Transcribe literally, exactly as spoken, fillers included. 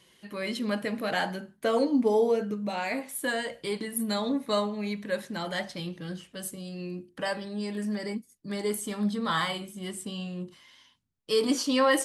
Depois de uma temporada tão boa do Barça, eles não vão ir pra final da Champions. Tipo assim, pra mim eles mere- mereciam demais. E assim, eles tinham esse